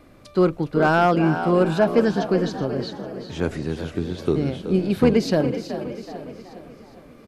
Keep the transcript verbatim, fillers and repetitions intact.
Gestor cultural, editor, já fez estas coisas todas? Já fiz estas coisas todas. É. E, e foi deixando?